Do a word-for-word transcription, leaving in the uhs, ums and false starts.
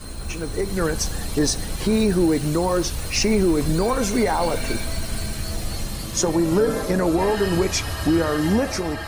Of ignorance is he who ignores, she who ignores reality. So we live in a world in which we are literally